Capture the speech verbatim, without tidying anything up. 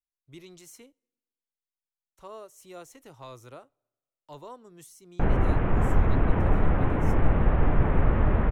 Birincisi, ta siyaseti hazıra avam-ı müslimine de bu suretle tefhim edilsin.